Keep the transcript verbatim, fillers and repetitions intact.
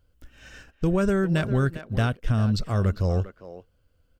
The weather network dot com's article,